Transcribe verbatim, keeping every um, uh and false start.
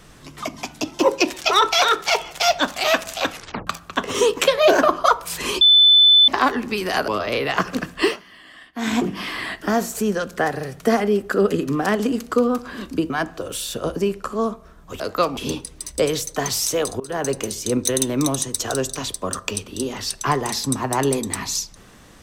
Creo que ha olvidado era. Ácido tartárico y málico, bimato sódico. Oye, ¿cómo? ¿Estás segura de que siempre le hemos echado estas porquerías a las magdalenas?